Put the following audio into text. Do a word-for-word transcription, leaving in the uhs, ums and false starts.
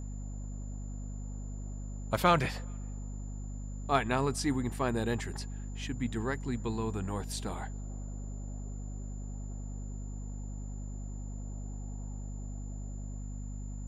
I found it. Alright, now let's see if we can find that entrance. Should be directly below the North Star.